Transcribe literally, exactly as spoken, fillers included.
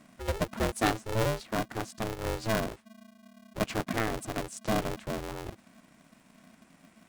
but the princess leaves her accustomed reserve, which her parents had instilled into her life.